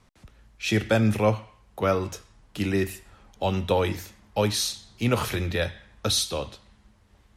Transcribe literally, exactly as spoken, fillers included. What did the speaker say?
Sir Benfro, gweld, gilydd, ond doedd, oes, un o'ch ffrindiau, ystod.